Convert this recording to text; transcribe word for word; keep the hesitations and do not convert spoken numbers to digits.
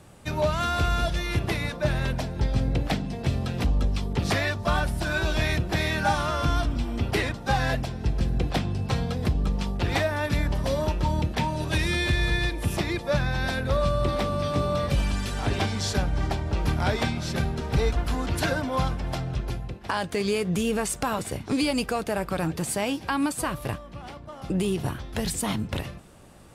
Atelier Diva Spose, via Nicotera quarantasei a Massafra. Diva per sempre.